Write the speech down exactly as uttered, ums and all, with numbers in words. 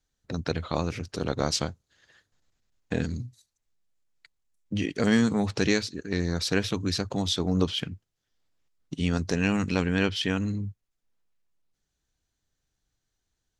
Tan alejado del resto de la casa. Em, y a mí me gustaría eh, hacer eso quizás como segunda opción y mantener la primera opción